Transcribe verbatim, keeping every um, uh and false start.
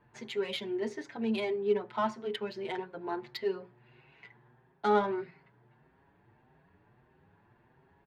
situation. This is coming in, you know, possibly towards the end of the month too. Um,